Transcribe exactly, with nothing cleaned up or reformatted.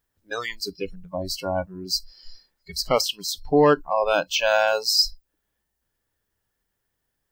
millions of different device drivers, gives customer support, all that jazz.